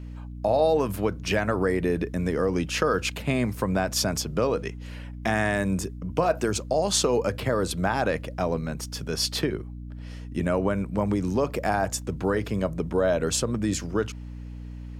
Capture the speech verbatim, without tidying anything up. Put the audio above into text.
all of what generated in the early church came from that sensibility. And but there's also a charismatic element to this too. You know, when when we look at the breaking of the bread or some of these rich